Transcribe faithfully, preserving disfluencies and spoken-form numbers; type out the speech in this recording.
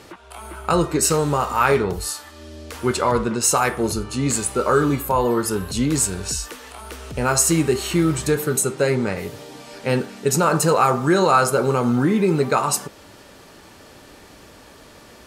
I look at some of my idols, which are the disciples of Jesus, the early followers of Jesus, and I see the huge difference that they made. And it's not until I realize that when I'm reading the gospel